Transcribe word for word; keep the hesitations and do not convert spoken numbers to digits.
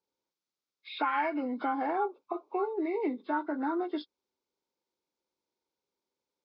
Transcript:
शायद इनका है, पर कोई नहीं, क्या करना है मैं किस